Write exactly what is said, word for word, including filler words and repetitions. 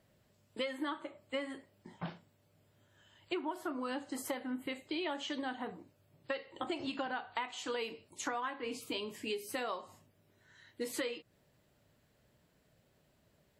There's nothing, there's, it wasn't worth the seven fifty. I should not have, but I think you got to actually try these things for yourself to see.